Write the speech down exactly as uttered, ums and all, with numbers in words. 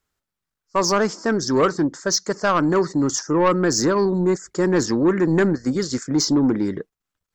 Taẓrigt tamezwarut n tfaska taɣelnawt n usefru amaziɣ iwmi fkan azwel n amedyez Iflisen umellil.